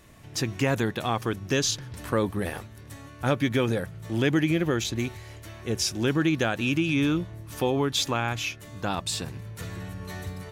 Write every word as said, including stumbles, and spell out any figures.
together to offer this program. I hope you go there. Liberty University. It's liberty.edu forward slash Dobson.